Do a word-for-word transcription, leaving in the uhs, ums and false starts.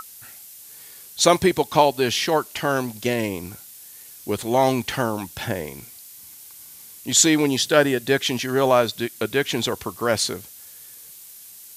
Some people call this short-term gain with long-term pain. You see, when you study addictions, you realize addictions are progressive.